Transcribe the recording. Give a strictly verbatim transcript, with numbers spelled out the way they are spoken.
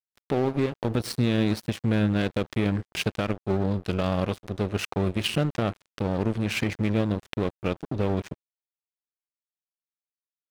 połowie. Obecnie jesteśmy na etapie przetargu dla rozbudowy szkoły w Wiszczętach. To również sześć milionów. Tu akurat udało się